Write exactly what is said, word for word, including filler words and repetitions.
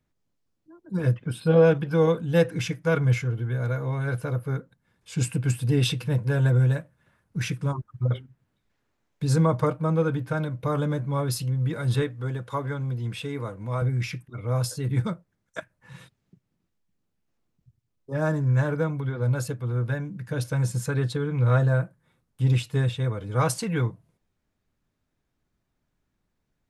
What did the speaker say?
Evet, bu sıralar bir de o led ışıklar meşhurdu bir ara. O her tarafı süslü püslü değişik renklerle böyle ışıklandırdılar. Bizim apartmanda da bir tane parlament mavisi gibi bir acayip böyle pavyon mu diyeyim şey var. Mavi ışık var, rahatsız ediyor. Yani nereden buluyorlar, nasıl yapıyorlar? Ben birkaç tanesini sarıya çevirdim de hala girişte şey var. Rahatsız ediyor.